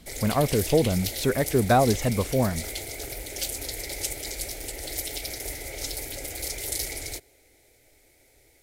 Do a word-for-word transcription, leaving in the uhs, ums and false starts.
When Arthur told him, Sir Ector bowed his head before him.